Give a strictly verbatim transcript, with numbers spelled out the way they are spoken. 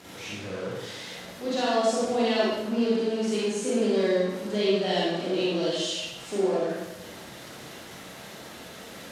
She/her. Which I'll also point out, we have been using singular they/them in English for